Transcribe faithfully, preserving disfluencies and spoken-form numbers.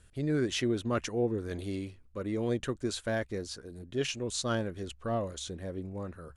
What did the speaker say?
He knew that she was much older than he, but he only took this fact as an additional sign of his prowess in having won her.